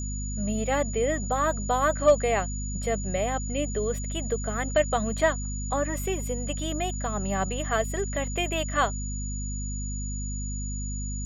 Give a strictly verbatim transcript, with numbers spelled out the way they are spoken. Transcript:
मेरा दिल बाग बाग हो गया जब मैं अपने दोस्त की दुकान पर पहुँचा और उसे ज़िंदगी में कामयाबी हासिल करते देखा।